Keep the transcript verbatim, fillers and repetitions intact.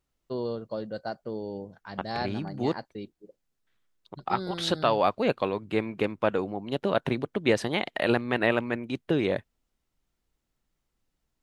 Tuh kalau di Dota tuh ada namanya Atribut. atribut. Aku setahu Hmm, aku ya kalau game-game pada umumnya tuh atribut tuh biasanya elemen-elemen gitu ya.